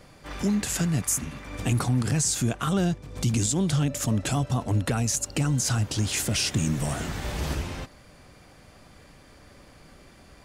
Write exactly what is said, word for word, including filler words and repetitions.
Und vernetzen. Ein Kongress für alle, die Gesundheit von Körper und Geist ganzheitlich verstehen wollen.